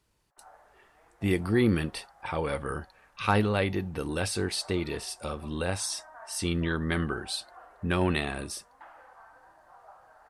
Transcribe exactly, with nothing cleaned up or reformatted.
The agreement, however, highlighted the lesser status of less senior members, known as